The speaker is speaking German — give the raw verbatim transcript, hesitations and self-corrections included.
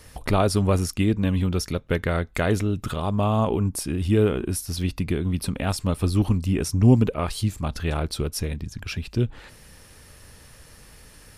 Klar ist, um was es geht, nämlich um das Gladbecker Geiseldrama, und hier ist das Wichtige, irgendwie zum ersten Mal versuchen die es nur mit Archivmaterial zu erzählen, diese Geschichte.